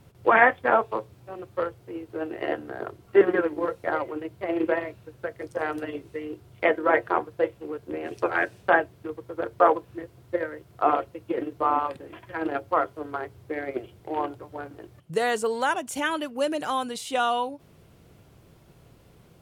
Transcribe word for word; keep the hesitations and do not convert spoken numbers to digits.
Well, actually, I was supposed to be on the first season and uh, didn't really work out. When they came back the second time, they, they had the right conversation with me, and so I decided to do it because I thought it was necessary uh, to get involved and kind of impart some of my experience on the women. There's a lot of talented women on the show.